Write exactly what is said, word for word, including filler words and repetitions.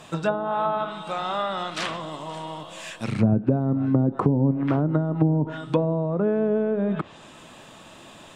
ردم مکن منمو باره